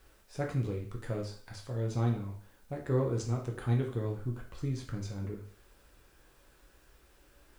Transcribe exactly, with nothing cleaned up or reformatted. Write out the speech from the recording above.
Secondly, because, as far as I know, that girl is not the kind of girl who could please Prince Andrew.